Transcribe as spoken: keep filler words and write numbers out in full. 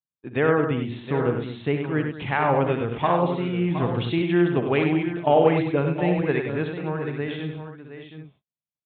there are these sort of sacred cow, whether they're policies or procedures, the way we've always done things that exist in organizations.